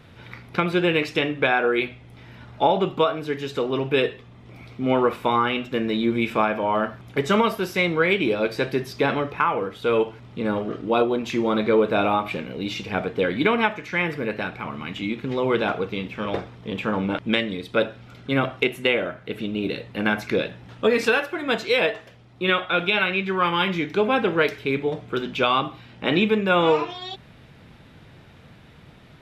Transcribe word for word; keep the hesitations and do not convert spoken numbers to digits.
Comes with an extended battery. All the buttons are just a little bit more refined than the U V five R. It's almost the same radio, except it's got more power. So, you know, why wouldn't you want to go with that option? At least you'd have it there. You don't have to transmit at that power, mind you. You can lower that with the internal, the internal me menus. But, you know, it's there if you need it, and that's good. Okay, so that's pretty much it. You know, again, I need to remind you, go buy the right cable for the job. And even though...